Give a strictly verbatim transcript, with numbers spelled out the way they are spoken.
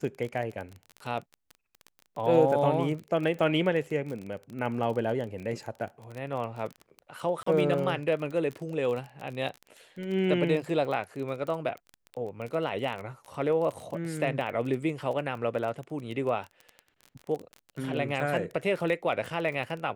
ศึกใกล้ๆกันครับเออแต่ตอนนี้ตอนนี้ตอนนี้มาเลเซียเหมือนแบบนำเราไปแล้วอย่างเห็นได้ชัดอ่ะโอ้แน่นอนครับเขาเขามีน้ำมันด้วยมันก็เลยพุ่งเร็วนะอันเนี้ยแต่ประเด็นคือหลักๆคือมันก็ต้องแบบโอ้มันก็หลายอย่างนะเขาเรียกว่า standard of living เขาก็นำเราไปแล้วถ้าพูดอย่างนี้ดีกว่าพวกค่าแรงงานขั้นประเทศเขาเล็กกว่าแต่ค่าแรงงานขั้นต่